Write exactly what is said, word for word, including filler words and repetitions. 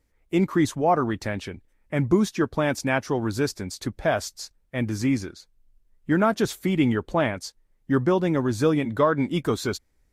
increase water retention, and boost your plant's natural resistance to pests and diseases. You're not just feeding your plants, you're building a resilient garden ecosystem.